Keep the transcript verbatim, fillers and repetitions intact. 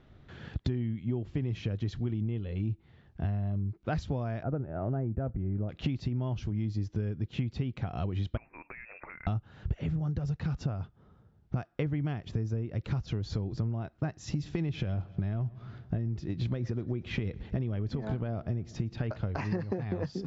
do your finisher just willy-nilly. Um, that's why, I don't know, on A E W, like Q T Marshall uses the, the Q T cutter, which is but everyone does a cutter. Like every match there's a, a cutter of sorts. I'm like, that's his finisher now, and it just makes it look weak shit. Anyway, we're talking yeah. about N X T TakeOver in your house.